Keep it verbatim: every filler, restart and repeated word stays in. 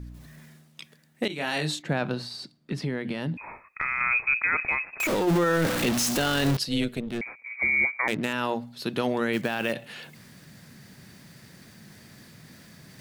Hey guys, Travis is here again. It's over, it's done, so you can do it right now, so don't worry about it.